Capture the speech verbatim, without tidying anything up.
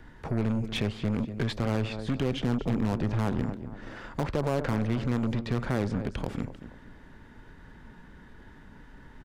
Polen, Tschechien, Österreich, Süddeutschland und Norditalien. Auch der Balkan, Griechenland und die Türkei sind betroffen.